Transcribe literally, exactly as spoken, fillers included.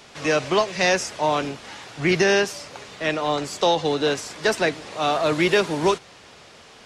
The block has on readers and on store holders, just like uh, a reader who wrote